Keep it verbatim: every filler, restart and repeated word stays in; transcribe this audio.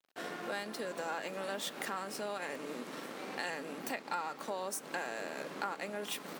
went to the English Council and and take a course, uh, uh, English